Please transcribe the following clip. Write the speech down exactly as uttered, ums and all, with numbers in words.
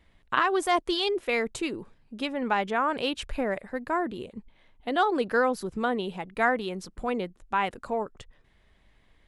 I was at the inn fair, too, given by John H. Parrott, her guardian, and only girls with money had guardians appointed by the court.